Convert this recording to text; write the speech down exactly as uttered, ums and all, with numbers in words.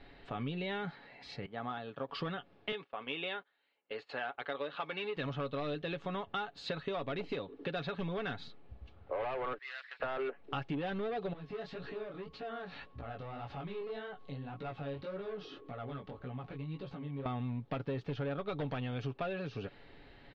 Familia, se llama El Rock Suena en Familia, está a cargo de Happening y tenemos al otro lado del teléfono a Sergio Aparicio. ¿Qué tal, Sergio? Muy buenas. Hola, buenos días, ¿qué tal? Actividad nueva, como decía Sergio, Richard, para toda la familia, en la Plaza de Toros, para, bueno, pues que los más pequeñitos también vivan parte de este Soria Rock, acompañado de sus padres, de sus...